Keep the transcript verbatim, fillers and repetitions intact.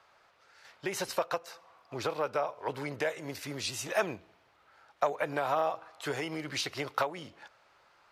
ليست فقط مجرد عضو دائم في مجلس الأمن أو أنها تهيمن بشكل قوي